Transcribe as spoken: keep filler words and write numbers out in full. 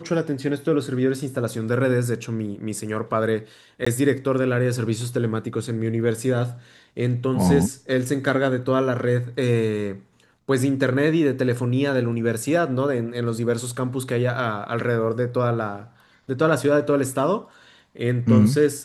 mucho la atención esto de los servidores de instalación de redes. De hecho, mi, mi señor padre es director del área de servicios telemáticos en mi universidad. Oh, Entonces, él se encarga de toda la red, eh, pues, de internet y de telefonía de la universidad, ¿no? De- en, en los diversos campus que hay a- alrededor de toda la, de toda la ciudad, de todo el estado. mm, Entonces,